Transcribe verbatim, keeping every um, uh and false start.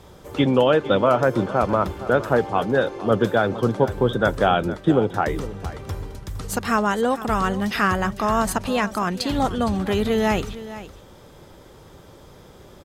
กินน้อยแต่ว่าให้คุณค่ามากและไข่ผำเนี่ยมันเป็นการค้นพบโภชนาการที่เมืองไทยสภาวะโลกร้อนนะคะแล้วก็ทรัพยากรที่ลดลงเรื่อยๆ